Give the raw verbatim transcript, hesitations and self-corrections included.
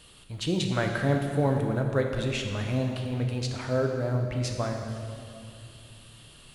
In changing my cramped form to an upright position, my hand came against a hard, round piece of iron.